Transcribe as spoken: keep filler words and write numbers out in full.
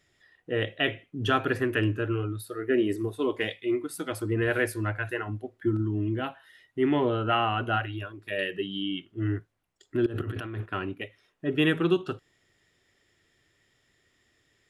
eh, è già presente all'interno del nostro organismo, solo che in questo caso viene resa una catena un po' più lunga, in modo da dargli anche degli, mh, delle proprietà meccaniche, e viene prodotto